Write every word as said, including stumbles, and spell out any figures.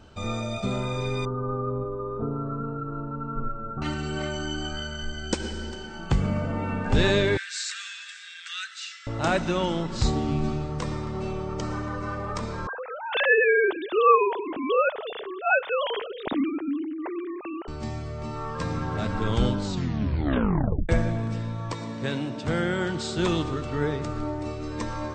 There's so much I don't see. I don't see hair can turn silver gray.